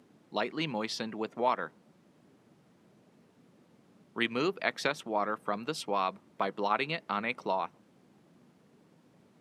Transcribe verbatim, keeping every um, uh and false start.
lightly moistened with water. Remove excess water from the swab by blotting it on a cloth.